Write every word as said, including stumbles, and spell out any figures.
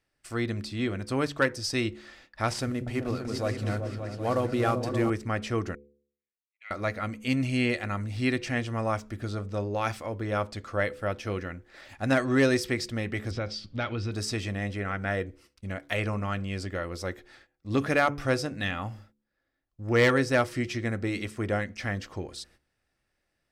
freedom to you. And it's always great to see how so many people, it was like, you know, what I'll be able to do with my children. Like, I'm in here and I'm here to change my life because of the life I'll be able to create for our children. And that really speaks to me, because that's that was the decision Angie and I made, you know, eight or nine years ago. It was like, look at our present now. Where is our future going to be if we don't change course?